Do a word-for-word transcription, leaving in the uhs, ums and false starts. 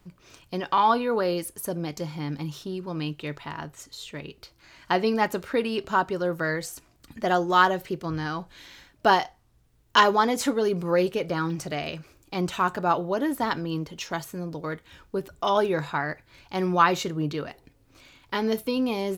In all your ways, submit to him, and he will make your paths straight. I think that's a pretty popular verse that a lot of people know, but I wanted to really break it down today and talk about what does that mean to trust in the Lord with all your heart, and why should we do it? And the thing is,